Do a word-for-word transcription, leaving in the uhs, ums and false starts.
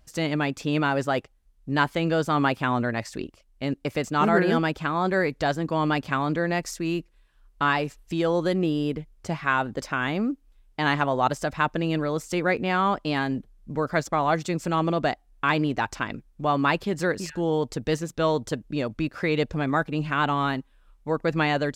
in my team, I was like, nothing goes on my calendar next week. And if it's not mm-hmm. already on my calendar, it doesn't go on my calendar next week. I feel the need to have the time. And I have a lot of stuff happening in real estate right now. And Work Hard, Spiral Large is doing phenomenal, but I need that time. While my kids are at yeah. school to business build, to, you know, be creative, put my marketing hat on, work with my other